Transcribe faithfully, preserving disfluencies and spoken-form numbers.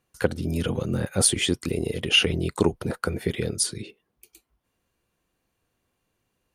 скоординированное осуществление решений крупных конференций.